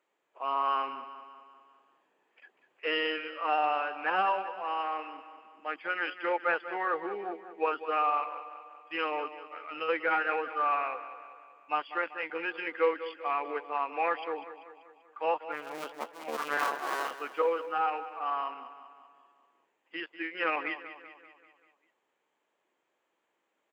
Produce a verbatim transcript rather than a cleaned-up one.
Um, and uh, now um, my trainer is Joe Pastor, who was, uh, you know, another guy that was uh, my strength and conditioning coach uh, with uh, Marshall Kaufman, who was my former now. Uh, so Joe is now, um, he's, you know, he's